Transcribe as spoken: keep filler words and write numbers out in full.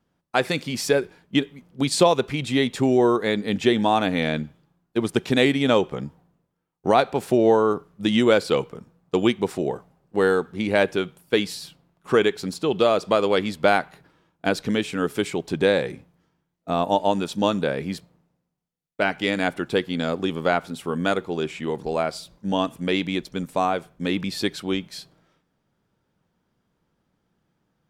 I think he said, you know, we saw the P G A Tour and, and Jay Monahan. It was the Canadian Open right before the U S Open, the week before, where he had to face critics and still does. By the way, he's back as commissioner official today uh, on this Monday. He's back in after taking a leave of absence for a medical issue over the last month. Maybe it's been five, maybe six weeks.